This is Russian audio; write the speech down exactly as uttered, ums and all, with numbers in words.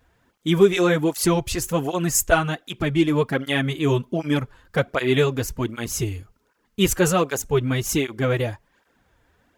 И вывело его все общество вон из стана, и побили его камнями, и он умер, как повелел Господь Моисею. И сказал Господь Моисею, говоря: